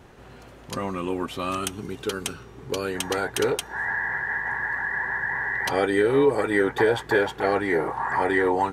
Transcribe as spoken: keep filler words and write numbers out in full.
We're on the lower side. Let me turn the volume back up. Audio, audio test, test audio. Audio one.